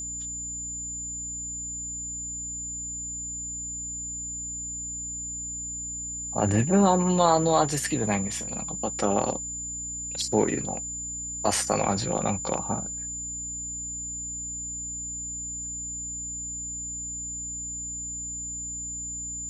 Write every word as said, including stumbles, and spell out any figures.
あ、自分あんまあの味好きじゃないんですよね。なんかバター醤油のパスタの味はなんか、はい。